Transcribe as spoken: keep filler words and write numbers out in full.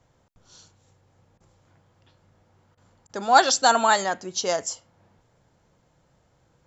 ты можешь нормально отвечать